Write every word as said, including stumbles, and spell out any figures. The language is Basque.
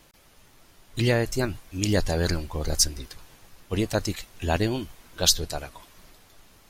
Hilabetean mila eta berrehun kobratzen ditu, horietatik laurehun gastuetarako.